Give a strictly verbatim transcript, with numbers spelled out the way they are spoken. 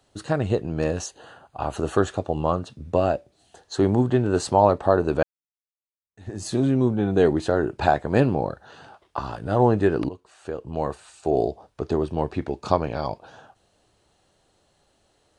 was kind of hit and miss uh, for the first couple months. But so we moved into the smaller part of the venue. As soon as we moved into there, we started to pack them in more. Uh, not only did it look more full, but there was more people coming out.